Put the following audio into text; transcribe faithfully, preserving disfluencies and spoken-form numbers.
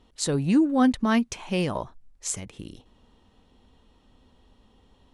"So you want my tail," said he.